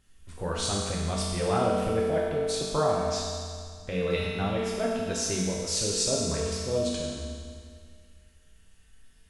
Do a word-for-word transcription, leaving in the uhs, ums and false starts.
Of course, something must be allowed for the effect of surprise. Bailey had not expected to see what was so suddenly disclosed to him.